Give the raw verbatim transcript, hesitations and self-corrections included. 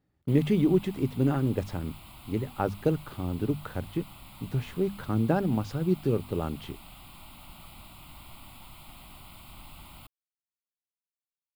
مےٚ چھُ یہ وٕچھتھ اطمینان گژھان ییٚلہ از کل خانٛدرُک خرچہٕ دۄشوے خاندان مساوی طور تلان چھ۔